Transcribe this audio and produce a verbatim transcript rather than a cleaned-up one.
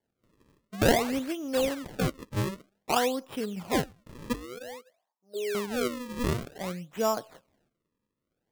By using names Ow Chin Hock, and George